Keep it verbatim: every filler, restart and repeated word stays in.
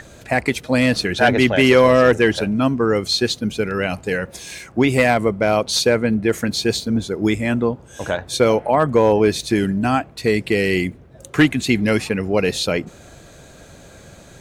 package plants, there's package M B B R, plants. There's okay. a number of systems that are out there. We have about seven different systems that we handle. Okay. So our goal is to not take a preconceived notion of what a site